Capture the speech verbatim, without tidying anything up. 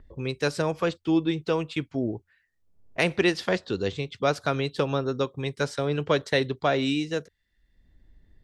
Documentação faz tudo, então, tipo, a empresa faz tudo. A gente basicamente só manda documentação e não pode sair do país.